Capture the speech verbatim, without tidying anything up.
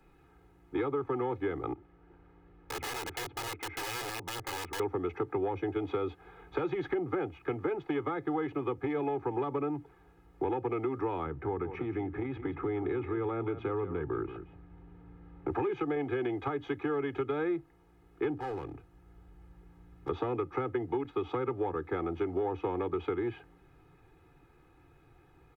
the other for North Yemen. Defense Minister Sharon, now back in Israel from his trip to Washington, says, says he's convinced, convinced the evacuation of the P L O from Lebanon will open a new drive toward achieving peace between Israel and its Arab neighbors. The police are maintaining tight security today in Poland. The sound of tramping boots, the sight of water cannons in Warsaw and other cities.